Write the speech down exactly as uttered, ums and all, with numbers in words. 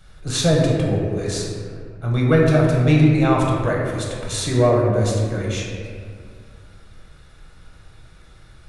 the centre to all this, and we went out immediately after breakfast to pursue our investigation.